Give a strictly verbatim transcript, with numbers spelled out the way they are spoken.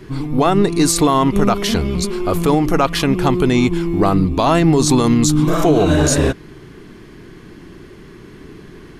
One Islam Productions, a film production company run by Muslims for Muslims.